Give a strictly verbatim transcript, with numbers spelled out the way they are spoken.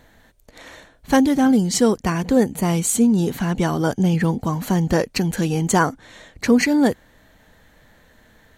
反对党领袖达顿在悉尼发表了内容广泛的政策演讲，重申了